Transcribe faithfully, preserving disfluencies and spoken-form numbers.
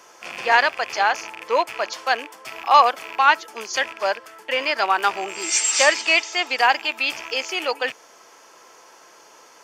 ग्यारह पचास, दो पचपन और पाँच उनसठ पर ट्रेनें रवाना होंगी। चर्च गेट से विरार के बीच एसी लोकल